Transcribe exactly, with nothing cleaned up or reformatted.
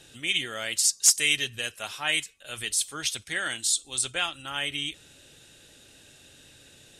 Meteorites stated that the height of its first appearance was about ninety